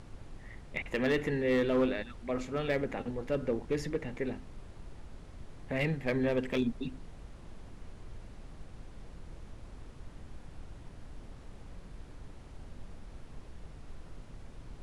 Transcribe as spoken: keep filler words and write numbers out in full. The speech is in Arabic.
احتماليه ان لو ال- لو برشلونه لعبت على المرتده وكسبت هتلعب. فاهم فاهم اللي انا بتكلم فيه.